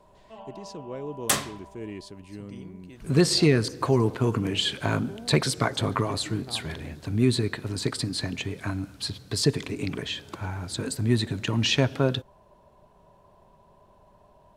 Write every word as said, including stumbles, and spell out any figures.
It is available until the thirtieth of June. This year's choral pilgrimage um, takes us back to our grassroots, really, the music of the sixteenth century and specifically English. Uh, so it's the music of John Shepherd,